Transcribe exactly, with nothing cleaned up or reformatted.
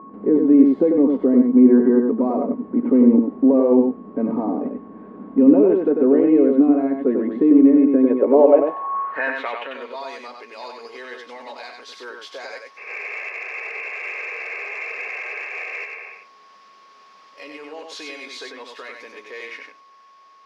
is the signal strength meter here at the bottom, between low and high. You'll notice that the radio is not actually receiving anything at the moment. Hence, I'll turn the volume up and all you'll hear is normal atmospheric static. And you won't see any signal strength indication.